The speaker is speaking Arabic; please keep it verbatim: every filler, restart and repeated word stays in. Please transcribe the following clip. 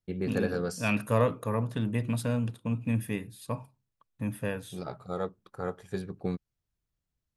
يبقى تلاتة ال- بس. يعني كهر- كهرباء البيت مثلا بتكون اتنين فيز صح؟ اتنين فاز. لا، كهرباء كهرباء الفيس بتكون